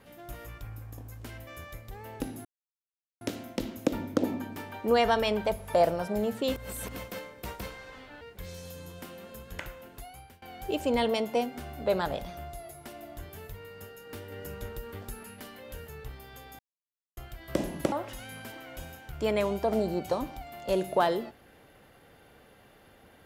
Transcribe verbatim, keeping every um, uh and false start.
Nuevamente pernos minifits. Y finalmente de madera. Tiene un tornillito, el cual